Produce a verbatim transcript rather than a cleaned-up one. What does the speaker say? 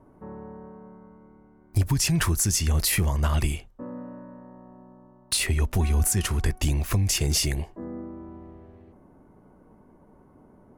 你不清楚自己要去往哪里，却又不由自主地顶风前行。